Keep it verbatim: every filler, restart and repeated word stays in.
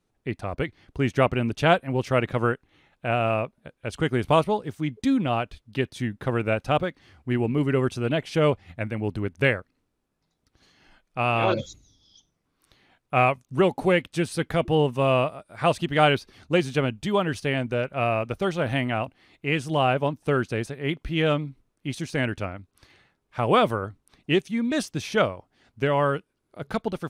a topic, please drop it in the chat and we'll try to cover it uh, as quickly as possible. If we do not get to cover that topic, we will move it over to the next show and then we'll do it there. Um, yes. Uh, real quick, just a couple of uh, housekeeping items. Ladies and gentlemen, do understand that uh, the Thursday Hangout is live on Thursdays at eight p m Eastern Standard Time. However, if you missed the show, there are a couple different